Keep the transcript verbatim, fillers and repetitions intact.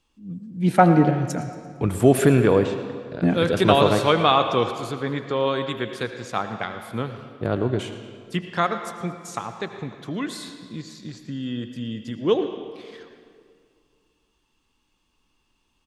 Wie fangen die da jetzt an? Und wo finden wir euch? Ja, äh, genau, das haben wir auch gedacht, also wenn ich da in die Webseite sagen darf. Ne? Ja, logisch. tipcard punkt sate punkt tools ist, ist die, die, die U R L.